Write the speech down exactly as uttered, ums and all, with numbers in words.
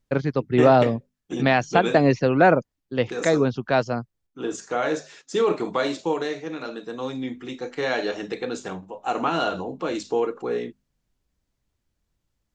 ejército privado, me No asaltan le- el celular, les te caigo en su casa. les caes. Sí, porque un país pobre generalmente no, no implica que haya gente que no esté armada, ¿no? Un país pobre puede